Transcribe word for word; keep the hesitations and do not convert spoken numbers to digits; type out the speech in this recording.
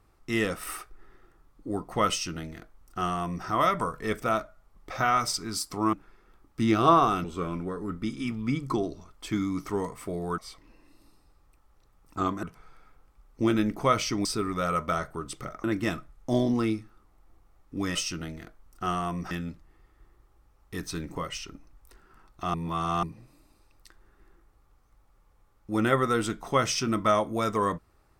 if we're questioning it. Um, however, if that pass is thrown beyond zone where it would be illegal to throw it forward, um, and when in question, we consider that a backwards pass. And again, only when questioning it, um, and it's in question. Um, um, whenever there's a question about whether a